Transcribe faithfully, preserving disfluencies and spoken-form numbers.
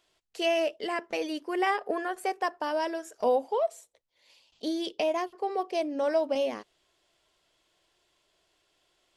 que la película uno se tapaba los ojos y era como que no lo vea.